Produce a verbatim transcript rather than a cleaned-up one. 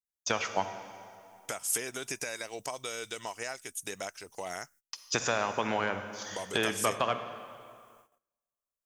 je crois. Parfait. Là, tu es à l'aéroport de, de Montréal que tu débarques, je crois, hein? C'est ça, à l'aéroport de Montréal. Bon, ben, Et, bah, par...